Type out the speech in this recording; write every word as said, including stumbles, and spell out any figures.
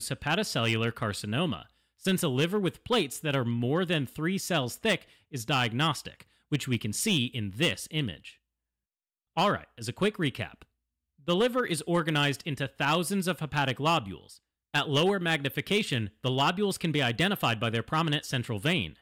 hepatocellular carcinoma, since a liver with plates that are more than three cells thick is diagnostic, which we can see in this image. Alright, as a quick recap, the liver is organized into thousands of hepatic lobules. At lower magnification, the lobules can be identified by their prominent central vein,